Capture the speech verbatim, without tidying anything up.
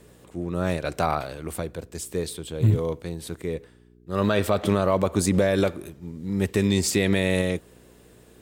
uno è in realtà lo fai per te stesso, cioè mm. io penso che non ho mai fatto una roba così bella mettendo insieme